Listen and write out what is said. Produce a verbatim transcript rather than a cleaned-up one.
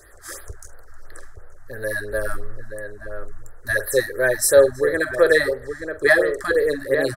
And then, um, and then um, that's it, right? So we're gonna put it. We're gonna. We haven't put it in any